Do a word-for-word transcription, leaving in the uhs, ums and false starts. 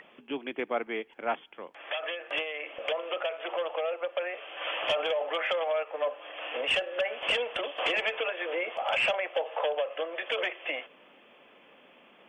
উদ্যোগ নিতে পারবে রাষ্ট্র। তাদের যে দণ্ড কার্যকর করার ব্যাপারে তাদের অগ্রসর হওয়ার কোনো নিষেধ নাই, কিন্তু এর ভিতরে যদি আসামি পক্ষ বা দণ্ডিত ব্যক্তি